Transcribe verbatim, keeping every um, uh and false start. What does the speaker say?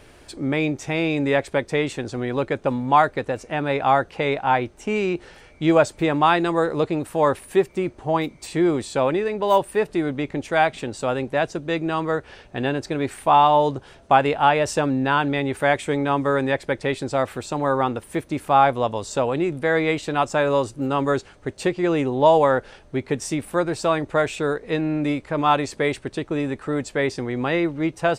maintain the expectations. And when you look at the market, that's M A R K I T, U S P M I number looking for fifty point two. So anything below fifty would be contraction. So I think that's a big number. And then it's going to be followed by the I S M non-manufacturing number, and the expectations are for somewhere around the fifty-five levels. So any variation outside of those numbers, particularly lower, we could see further selling pressure in the commodity space, particularly the crude space, and we may retest